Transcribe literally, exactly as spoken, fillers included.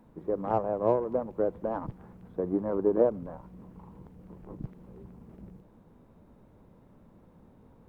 He said, I'll have all the Democrats down. He said, you never did have them down.